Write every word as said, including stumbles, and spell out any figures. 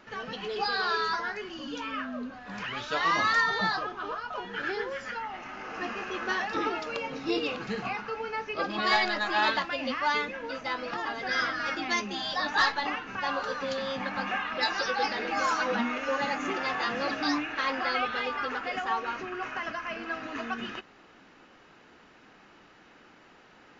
Charlie. Miss ako na. Kasi diba? Eto muna sila. Di ba nagsimataman di ba? Yung dami ko sa na. Eh di ba di usapan kamo iti napag-grasya ito tanong ko. Awan, mura nagsinatangog. Handang mabalik ni makisawa. Sulok talaga kayo ng mundo. Pagkikita.